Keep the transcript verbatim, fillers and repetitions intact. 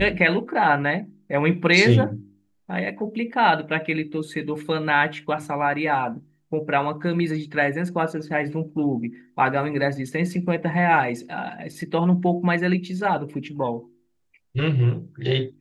quer quer lucrar, né? É uma empresa, Sim. aí é complicado para aquele torcedor fanático assalariado. Comprar uma camisa de trezentos, quatrocentos reais de um clube, pagar um ingresso de cento e cinquenta reais, ah, se torna um pouco mais elitizado o futebol. Uhum. E aí